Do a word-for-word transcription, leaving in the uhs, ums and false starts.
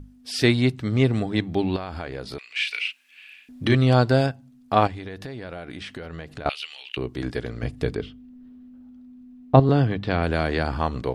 Seyyid Mir Muhibbullah'a yazılmıştır. Dünyada ahirete yarar iş görmek lazım olduğu bildirilmektedir. Allahü Teala'ya hamd